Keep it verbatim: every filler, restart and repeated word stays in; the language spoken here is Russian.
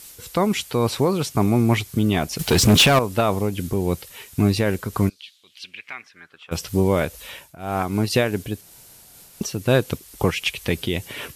в том, что с возрастом он может меняться. То есть сначала, да, вроде бы вот мы взяли какого-нибудь... Вот с британцами это часто бывает. Мы взяли британца, да, это кошечки такие.